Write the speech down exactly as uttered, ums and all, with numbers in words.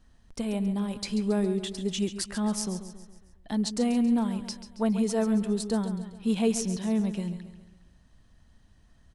Day and night he rode to the Duke's castle, and day and night, when his errand was done, he hastened home again.